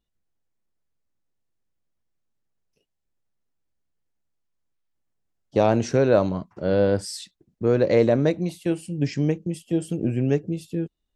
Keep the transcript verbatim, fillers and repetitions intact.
Yani şöyle ama e, s- böyle eğlenmek mi istiyorsun, düşünmek mi istiyorsun, üzülmek mi istiyorsun?